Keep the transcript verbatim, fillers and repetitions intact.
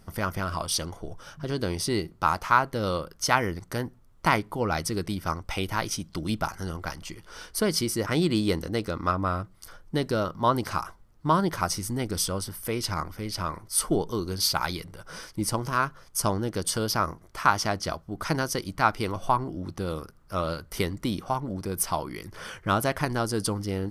非常非常好的生活，他就等于是把他的家人跟带过来这个地方陪他一起赌一把那种感觉。所以其实韩艺里演的那个妈妈，那个 Monica Monica 其实那个时候是非常非常错愕跟傻眼的。你从她从那个车上踏下脚步，看到这一大片荒芜的呃田地、荒芜的草原，然后再看到这中间